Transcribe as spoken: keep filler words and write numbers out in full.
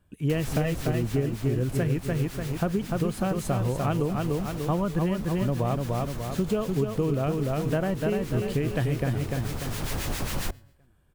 ᱤᱭᱟᱭ ᱥᱟᱭ ᱜᱮᱞ ᱤᱨᱟᱹᱞ ᱥᱟᱹᱦᱤᱛ ᱦᱟᱹᱵᱤᱡ ᱫᱚᱥᱟᱨ ᱥᱟᱦᱚ ᱟᱞᱚᱢ ᱟᱣᱟᱫᱷ ᱨᱮᱱ ᱱᱚᱵᱟᱵ ᱥᱩᱡᱟ ᱩᱫᱽᱫᱳᱞᱟ ᱫᱟᱨᱟᱭ ᱛᱮ ᱨᱩᱠᱷᱤᱭᱟᱹᱭ ᱛᱟᱦᱮᱸ ᱠᱟᱱᱟ।